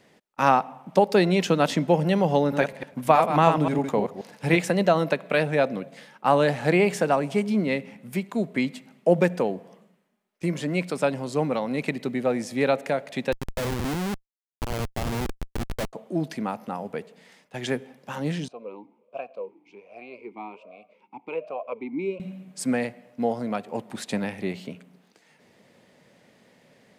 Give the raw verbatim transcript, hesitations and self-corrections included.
A toto je niečo, na čím Boh nemohol len tak mávnuť rukou. Hriech sa nedá len tak prehliadnúť. Ale hriech sa dal jedine vykúpiť obetou. Tým, že niekto za neho zomrel. Niekedy to bývali zvieratka, čítať ako ultimátna obeť. Takže Pán Ježiš zomrel preto, že hriech je vážny a preto, aby my sme mohli mať odpustené hriechy.